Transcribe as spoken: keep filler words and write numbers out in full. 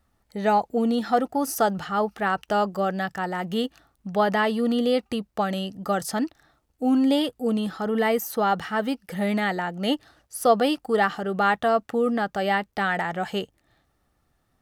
र उनीहरूको सद्भाव प्राप्त गर्नाका लागि बदायुनीले टिप्पणी गर्छन्, उनले उनीहरूलाई स्वाभाविक घृणा लाग्ने सबै कुराहरूबाट पूर्णतया टाढा रहे।